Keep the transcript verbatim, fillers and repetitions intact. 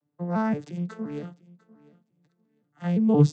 Arrived in Korea. I most